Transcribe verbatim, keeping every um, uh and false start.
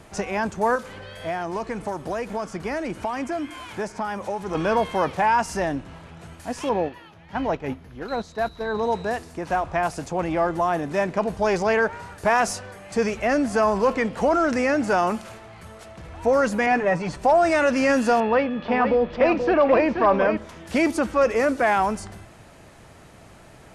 To Antwerp, and looking for Blake once again. He finds him, this time over the middle for a pass, and nice little, kind of like a Euro step there a little bit. Gets out past the twenty yard line, and then a couple plays later, pass to the end zone, looking corner of the end zone for his man, and as he's falling out of the end zone, Leighton Campbell takes it away from him, keeps a foot inbounds,